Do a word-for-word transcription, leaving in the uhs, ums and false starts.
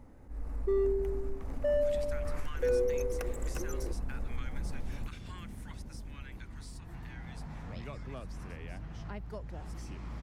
We're just down to minus eighteen Celsius at the moment, so a hard frost this morning across southern areas. You got gloves today, yeah? I've got gloves.